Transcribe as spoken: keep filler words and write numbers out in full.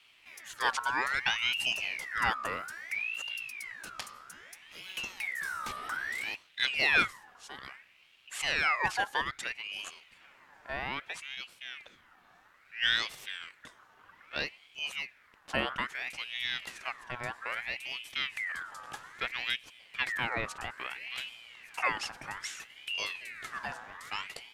Course, of course.